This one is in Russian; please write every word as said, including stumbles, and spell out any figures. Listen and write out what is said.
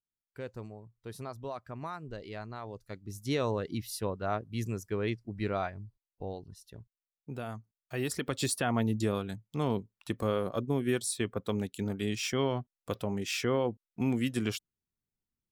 к этому. То есть у нас была команда, и она вот как бы сделала, и все, да. Бизнес говорит, убираем полностью. Да. А если по частям они делали? Ну, типа одну версию, потом накинули еще, потом еще. Мы увидели, что